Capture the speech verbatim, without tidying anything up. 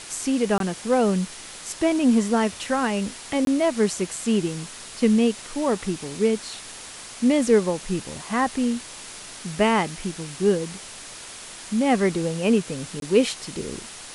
seated on a throne, spending his life trying and never succeeding to make poor people rich, miserable people happy, bad people good, never doing anything he wished to do,